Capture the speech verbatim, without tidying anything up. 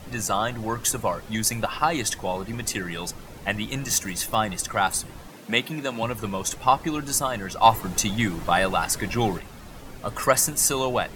designed works of art using the highest quality materials and the industry's finest craftsmen, making them one of the most popular designers offered to you by Alaska Jewelry. A crescent silhouette